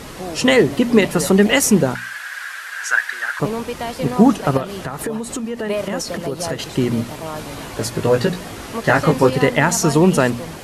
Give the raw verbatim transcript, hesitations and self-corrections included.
Schnell, gib mir etwas von dem Essen da, sagte Jakob. Gut, aber dafür musst du mir dein Erstgeburtsrecht geben. Das bedeutet, Jakob wollte der erste Sohn sein